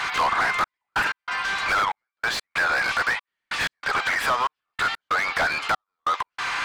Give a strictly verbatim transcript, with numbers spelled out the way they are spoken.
tormenta. La luz de edelme, del utilizado, lo encantado